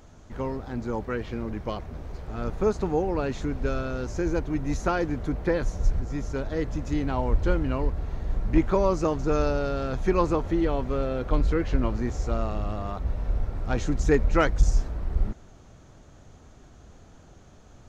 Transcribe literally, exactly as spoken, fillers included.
And the operational department. Uh, first of all, I should uh, say that we decided to test this uh, A T T in our terminal because of the philosophy of uh, construction of this, uh, I should say, trucks.